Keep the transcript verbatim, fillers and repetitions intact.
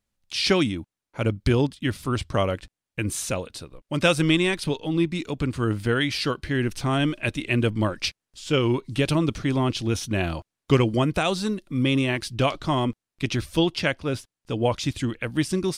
show you how to build your first product and sell it to them. one thousand Maniacs will only be open for a very short period of time at the end of March. So get on the pre-launch list now. Go to one thousand maniacs dot com, get your full checklist that walks you through every single